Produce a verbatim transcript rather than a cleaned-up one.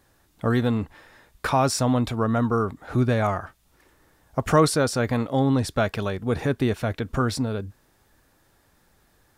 or even cause someone to remember who they are. A process I can only speculate would hit the affected person at a